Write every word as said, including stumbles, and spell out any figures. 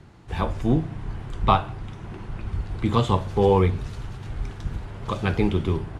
helpful, but because of boring, got nothing to do.